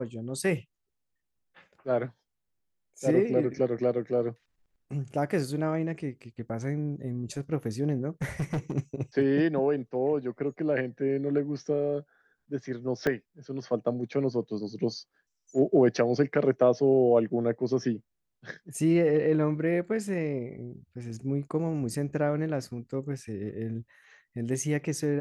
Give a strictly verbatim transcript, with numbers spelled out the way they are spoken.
pues yo no sé. Claro, claro, Sí, claro, claro, claro, claro. claro que eso es una vaina que, que, que pasa en, en muchas profesiones, ¿no? Sí, no, en todo. Yo creo que la gente no le gusta decir no sé. Eso nos falta mucho a nosotros. Nosotros o, o echamos el carretazo o alguna cosa así. Sí, e- el hombre pues, eh, pues es muy como muy centrado en el asunto, pues eh, él, él decía que eso